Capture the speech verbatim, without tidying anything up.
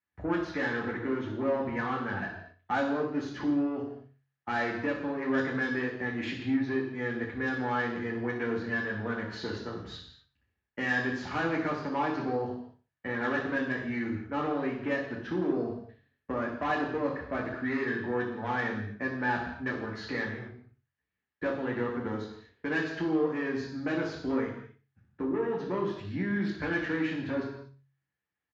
point scanner, but it goes well beyond that. I love this tool. I definitely recommend it, and you should use it in the command line in Windows and in Linux systems. And it's highly customizable, and I recommend that you not only get the tool, but buy the book by the creator, Gordon Lyon, Nmap Network Scanning. Definitely go for those. The next tool is Metasploit, the world's most used penetration test